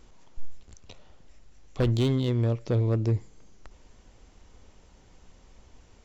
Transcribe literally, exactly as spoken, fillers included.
падение мертвой воды